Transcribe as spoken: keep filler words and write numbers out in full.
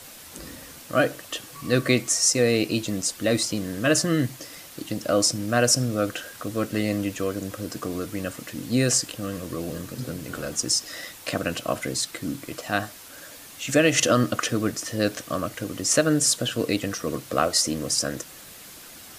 Right, locate C I A agents Blaustein and Madison. Agent Elson Madison worked covertly in the Georgian political arena for two years, securing a role in President Nikolaev's cabinet after his coup d'etat. She vanished on October the third. On October the seventh, Special Agent Robert Blaustein was sent